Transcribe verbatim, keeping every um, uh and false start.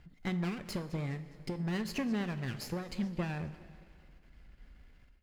and not till then did Master Meadow Mouse let him go.